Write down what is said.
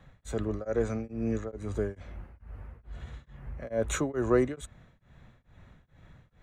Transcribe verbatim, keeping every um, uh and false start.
celulares ni radios de uh, two-way radios.